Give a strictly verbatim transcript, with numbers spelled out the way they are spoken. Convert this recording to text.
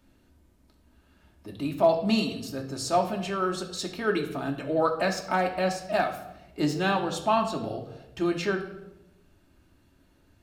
The default means that the Self-Insurers Security Fund, or S I S F, is now responsible to ensure